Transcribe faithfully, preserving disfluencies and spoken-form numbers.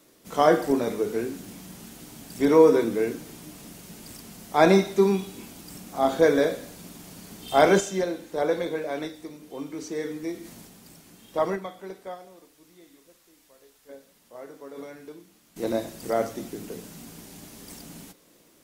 காழ்ப்புணர்வுகள், விரோதங்கள் அனைத்தும் அகல அரசியல் தலைமைகள் அனைத்தும் ஒன்று சேர்ந்து தமிழ் மக்களுக்கான ஒரு புதிய யுகத்தை படைக்க பாடுபட வேண்டும் என பிரார்த்திக்கின்றேன்.